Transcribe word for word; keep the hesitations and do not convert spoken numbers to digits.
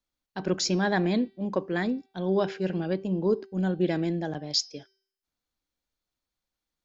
Aproximadament un cop l'any algú afirma haver tingut un albirament de la bèstia.